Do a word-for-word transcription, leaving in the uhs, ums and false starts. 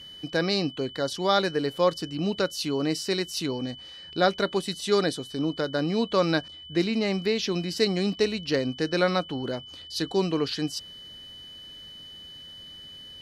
orientamento e casuale delle forze di mutazione e selezione. L'altra posizione, sostenuta da Newton, delinea invece un disegno intelligente della natura. Secondo lo scienziato